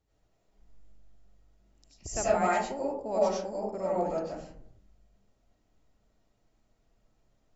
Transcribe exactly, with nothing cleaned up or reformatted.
собачку кошку роботов